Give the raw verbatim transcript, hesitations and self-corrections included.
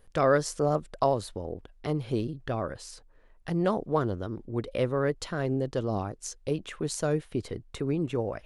Doris loved Oswald, and he Doris, and not one of them would ever attain the delights each was so fitted to enjoy.